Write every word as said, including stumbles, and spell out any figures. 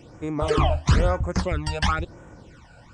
My girl could run your body.